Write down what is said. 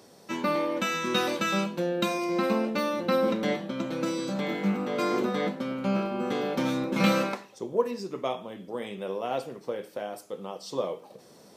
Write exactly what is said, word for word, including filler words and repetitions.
So what is it about my brain that allows me to play it fast but not slow?